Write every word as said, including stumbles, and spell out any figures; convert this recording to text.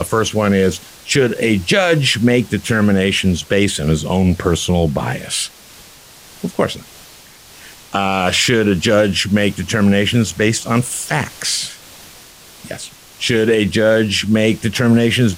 The first one is, should a judge make determinations based on his own personal bias? Of course not. Uh, should a judge make determinations based on facts? Yes. Should a judge make determinations